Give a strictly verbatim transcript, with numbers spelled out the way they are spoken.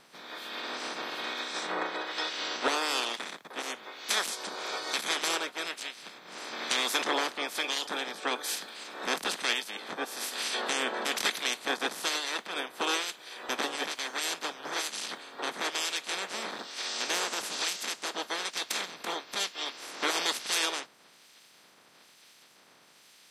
Wow, this is best of harmonic energy. Those interlocking single alternating strokes. This is crazy. This is, you, you trick me because it's so open and fluid, and then you have a random rush of harmonic energy, and now this weighted double vertical, boom, boom, boom, boom. You're almost flailing.